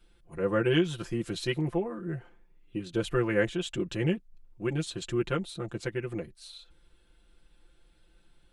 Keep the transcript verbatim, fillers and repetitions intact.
Whatever it is the thief is seeking for, he is desperately anxious to obtain it. Witness his two attempts on consecutive nights.